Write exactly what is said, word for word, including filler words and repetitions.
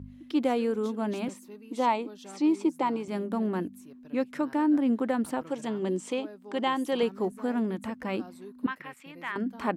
किदायुरु गणेश, जाय श्री चित्तानीजों दंमोन, यक्षगान रिंगुदामसाफोरजों मोनसे गोदान जोलैखौ फोरोंनो थाखाय माखासे दान थादोंमोन।